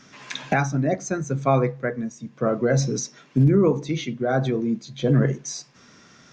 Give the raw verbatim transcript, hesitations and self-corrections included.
As an exencephalic pregnancy progresses, the neural tissue gradually degenerates.